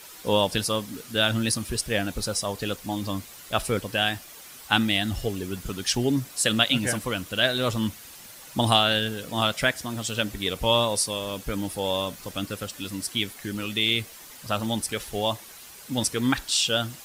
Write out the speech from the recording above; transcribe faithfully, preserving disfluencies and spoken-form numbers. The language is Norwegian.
Og av og til så, det er en litt sånn frustrerende prosess av og til at man sånn, jeg har følt at jeg er med i en Hollywood-produksjon, selv om det er ingen okay. som forventer det. Eller sånn, man har, man har et track som man kanskje er kjempegira på, og så prøver man å få toppen til først liksom skrive kul melodi, og så er det sånn vanskelig å få, vanskelig å matche